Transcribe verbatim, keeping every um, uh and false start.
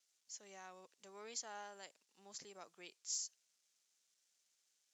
so ya the worries are like mostly about grades